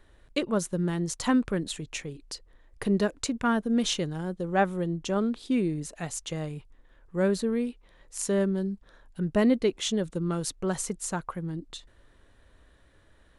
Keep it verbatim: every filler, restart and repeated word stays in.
It was the men's temperance retreat, conducted by the missioner, the Reverend John Hughes, S J Rosary, sermon, and benediction of the Most Blessed Sacrament.